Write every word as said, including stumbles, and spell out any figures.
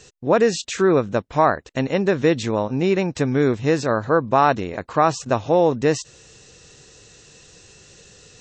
What is true of the part, an individual needing to move his or her body across the whole distance